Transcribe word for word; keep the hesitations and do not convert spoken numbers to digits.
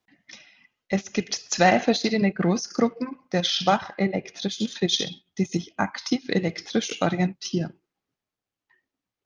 Es gibt zwei verschiedene Großgruppen der schwach elektrischen Fische, die sich aktiv elektrisch orientieren.